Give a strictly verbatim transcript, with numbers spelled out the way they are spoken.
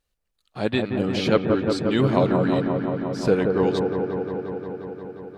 I didn't know shepherds knew how to read, said a girl's